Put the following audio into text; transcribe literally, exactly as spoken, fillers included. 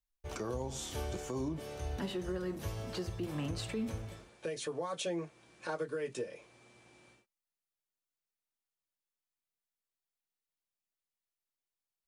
Girls, the food. I should really just be mainstream. Thanks for watching. Have a great day.